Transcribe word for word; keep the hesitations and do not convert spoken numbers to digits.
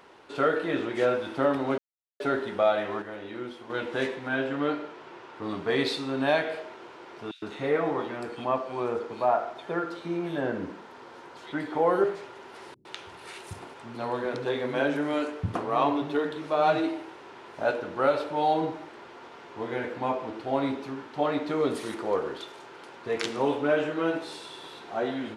Turkey is we got to determine which turkey body we're going to use. So we're going to take the measurement from the base of the neck to the tail. We're going to come up with about thirteen and three quarters. And then we're going to take a measurement around the turkey body at the breastbone. We're going to come up with twenty-two and three quarters. Taking those measurements, I use